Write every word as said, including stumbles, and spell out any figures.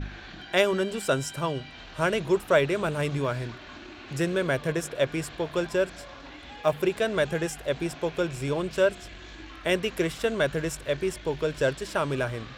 ऐं उन्हनि जूं संस्थाऊं हाणे गुड फ्राइडे मल्हाईंदियूं आहिनि, जिन में Methodist Episcopal church, African Methodist Episcopal Xeon church ऐं दी क्रिश्चियन मेथडिस्ट एपिस्कोपल चर्च शामिल आहिनि।